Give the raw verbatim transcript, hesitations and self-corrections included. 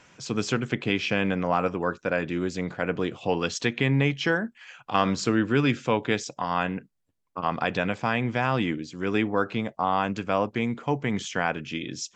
So the certification and a lot of the work that I do is incredibly holistic in nature. Um, so we really focus on um, identifying values, really working on developing coping strategies,